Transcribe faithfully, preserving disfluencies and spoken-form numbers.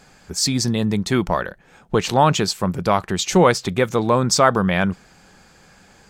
the season-ending two-parter, which launches from the Doctor's choice to give the lone Cyberman